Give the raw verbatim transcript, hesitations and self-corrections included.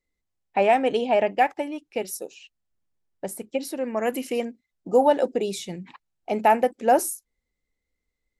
هيعمل ايه؟ هيرجعك تاني للكرسور، بس الكرسور المرة دي فين؟ جوه الاوبريشن. انت عندك بلس